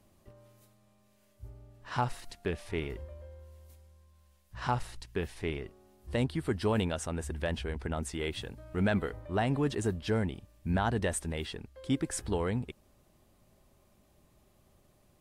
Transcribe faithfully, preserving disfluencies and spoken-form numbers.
Haftbefehl. Haftbefehl. Thank you for joining us on this adventure in pronunciation. Remember, language is a journey, not a destination. Keep exploring.